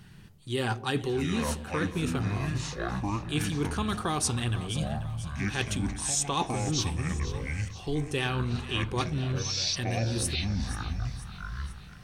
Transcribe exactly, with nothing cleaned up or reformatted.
Yeah, I believe, correct me if I'm wrong, if you would come across an enemy, you had to stop moving, hold down a button, and then use the...